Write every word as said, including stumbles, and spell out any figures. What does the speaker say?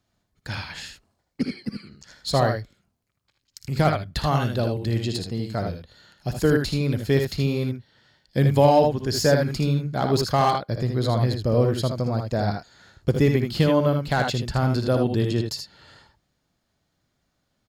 gosh, sorry, you got a ton of double digits. I think you got a, a thirteen, a fifteen, involved with the seventeen that was caught. I think it was on his boat or something like that. But they've been killing them, catching tons of double digits.